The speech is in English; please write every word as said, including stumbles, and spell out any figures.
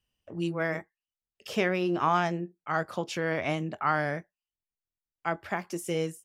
we were carrying on our culture and our our practices